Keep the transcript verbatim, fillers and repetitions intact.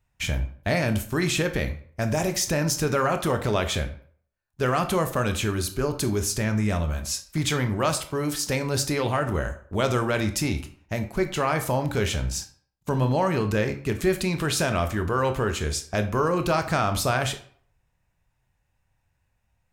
and free shipping, and that extends to their outdoor collection. Their outdoor furniture is built to withstand the elements, featuring rust-proof stainless steel hardware, weather-ready teak, and quick-dry foam cushions. For Memorial Day, get fifteen percent off your Burrow purchase at burrow dot com slash